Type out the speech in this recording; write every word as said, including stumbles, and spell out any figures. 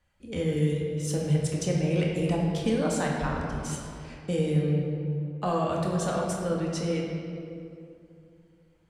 øh, som han skal til at male. Adam keder sig i paradis. Øh, og, og du har så omskrevet det til